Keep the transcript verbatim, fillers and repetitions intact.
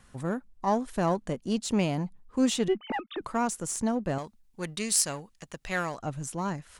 Moreover, all felt that each man who should attempt to cross the snow belt would do so at the peril of his life.